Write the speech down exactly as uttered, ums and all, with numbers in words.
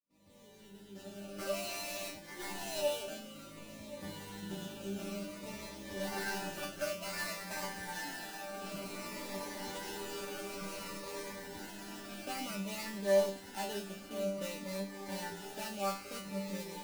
Some are handled, others approve greatness, and some walk quick with me.